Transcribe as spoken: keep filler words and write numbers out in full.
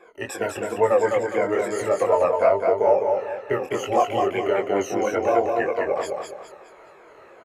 Itsenäisyydestä voidaan lukea myös sillä tavalla, että koko perustuslaki on ikään kuin suoja valtiota vastaan.